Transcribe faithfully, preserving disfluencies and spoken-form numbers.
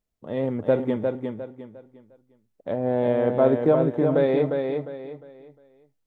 ايه مترجم. آه بعد كده ممكن بقى ايه